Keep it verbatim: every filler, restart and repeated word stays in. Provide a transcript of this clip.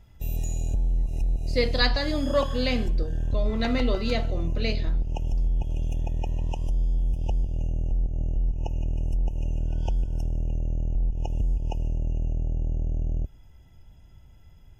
Se trata de un rock lento, con una melodía compleja.